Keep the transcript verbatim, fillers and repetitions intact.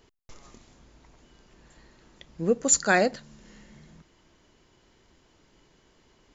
выпускает